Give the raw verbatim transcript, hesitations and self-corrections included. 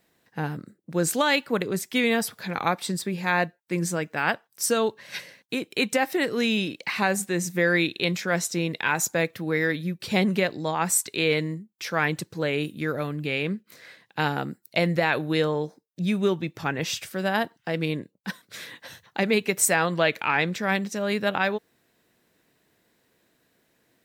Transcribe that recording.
um, was like, what it was giving us, what kind of options we had, things like that. So it, it definitely has this very interesting aspect where you can get lost in trying to play your own game. Um, and that will, you will be punished for that. I mean, I make it sound like I'm trying to tell you that I will